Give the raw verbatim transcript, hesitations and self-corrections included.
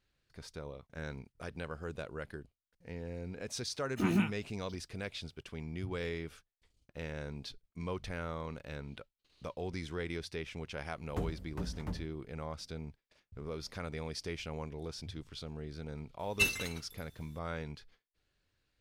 Costello, and I'd never heard that record. And it's, I started making all these connections between New Wave and Motown and the oldies radio station, which I happen to always be listening to in Austin. It was kind of the only station I wanted to listen to for some reason, and all those things kind of combined